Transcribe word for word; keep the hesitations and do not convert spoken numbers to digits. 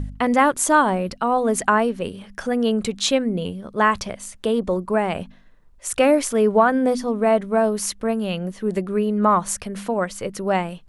And outside all is ivy, clinging to chimney, lattice, gable grey. Scarcely one little red rose springing through the green moss can force its way.